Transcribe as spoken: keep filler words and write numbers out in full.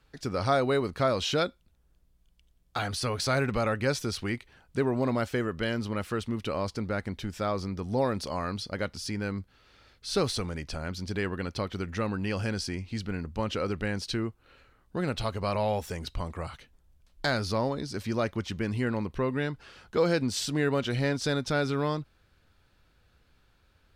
Back to the Highway with Kyle Shutt. I'm so excited about our guest this week. They were one of my favorite bands when I first moved to Austin back in two thousand, the Lawrence Arms. I got to see them so, so many times, and today we're going to talk to their drummer, Neil Hennessy. He's been in a bunch of other bands too. We're going to talk about all things punk rock. As always, if you like what you've been hearing on the program, go ahead and smear a bunch of hand sanitizer on.